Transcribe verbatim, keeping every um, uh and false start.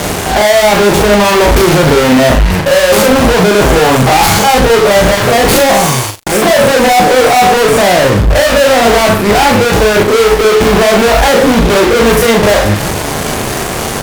Eh, adesso non l'ho preso bene. Eh, comunque ve le conta. Apple perfetto. Apple sei. E bene ragazzi, anche per questo episodio è tutto, come sempre.